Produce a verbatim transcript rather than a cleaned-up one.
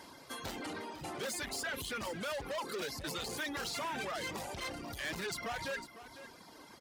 This exceptional male vocalist is a singer-songwriter, and his project